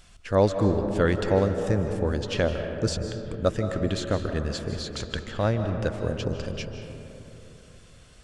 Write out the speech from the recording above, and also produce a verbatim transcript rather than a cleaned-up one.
Charles Gould, very tall and thin before his chair, listened, but nothing could be discovered in his face except a kind and deferential attention.